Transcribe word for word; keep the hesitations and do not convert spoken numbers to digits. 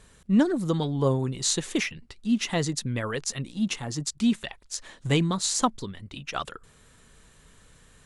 None of them alone is sufficient. Each has its merits and each has its defects. They must supplement each other.